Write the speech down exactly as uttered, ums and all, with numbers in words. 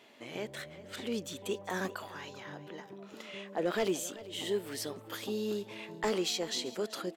Être fluidité incroyable. Alors allez-y, je vous en prie, allez chercher votre